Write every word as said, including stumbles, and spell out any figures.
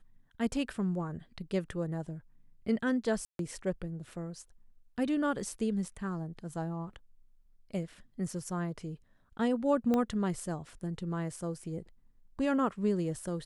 I take from one to give to another, in unjustly stripping the first. I do not esteem his talent as I ought. If, in society, I award more to myself than to my associate, we are not really associates.